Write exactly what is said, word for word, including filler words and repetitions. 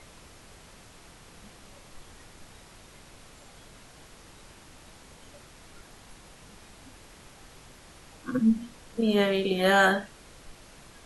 Mi debilidad.